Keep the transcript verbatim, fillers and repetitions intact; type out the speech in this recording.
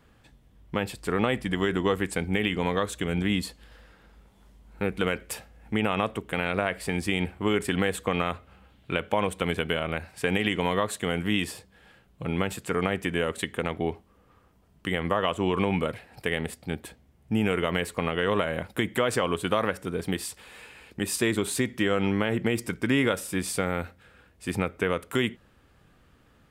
Manchester Unitedi võidu koefitsient neli koma kakskümmend viis. Ütleme, et mina natukene läheksin siin võõrsil meeskonnale panustamise peale. See neli koma kakskümmend viis on Manchester Unitedi jaoks ikka nagu pigem väga suur number. Tegemist nüüd nii nõrga meeskonnaga ei ole ja kõiki asjaolusid arvestades, mis, mis seisus City on meistrite liigas, siis, siis nad teevad kõik